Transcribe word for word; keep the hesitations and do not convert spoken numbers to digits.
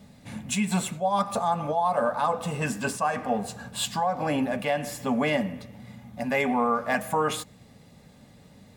Jesus walked on water out to his disciples, struggling against the wind, and they were at first